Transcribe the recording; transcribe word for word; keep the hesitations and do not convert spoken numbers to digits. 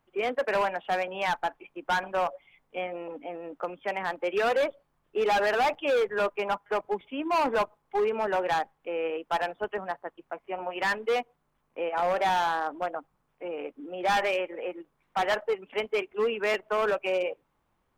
presidente, pero bueno, ya venía participando en, en comisiones anteriores, y la verdad que lo que nos propusimos lo pudimos lograr, eh, y para nosotros es una satisfacción muy grande. Eh, ahora, bueno, eh, mirar el, el pararte enfrente del club y ver todo lo que